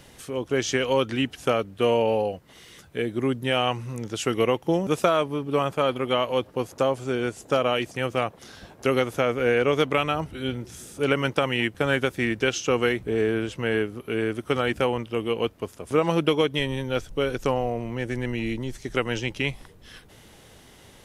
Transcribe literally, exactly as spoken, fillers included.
W okresie od lipca do grudnia zeszłego roku została wybudowana cała droga od podstaw. Stara istniejąca droga została rozebrana z elementami kanalizacji deszczowej. Żeśmy wykonali całą drogę od podstaw. W ramach udogodnień są między innymi niskie krawężniki.